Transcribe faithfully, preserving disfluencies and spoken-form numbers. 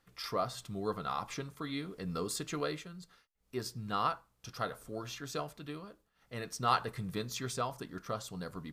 trust more of an option for you in those situations is not to try to force yourself to do it, and it's not to convince yourself that your trust will never be